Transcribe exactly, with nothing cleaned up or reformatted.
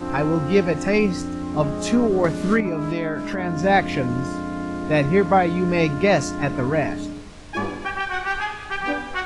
I will give a taste of two or three of their transactions, that hereby you may guess at the rest.